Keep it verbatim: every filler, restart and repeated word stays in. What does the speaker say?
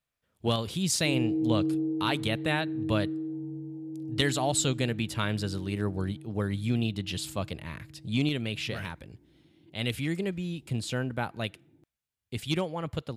Well, he's saying, look, I get that, but there's also going to be times as a leader where where you need to just fucking act. You need to make shit right. happen. And if you're going to be concerned about, like, if you don't want to put the